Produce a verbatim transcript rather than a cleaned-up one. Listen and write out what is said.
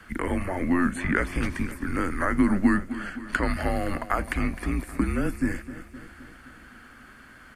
Oh my word, see, I can't think for nothing. I go to work, come home, I can't think for nothing.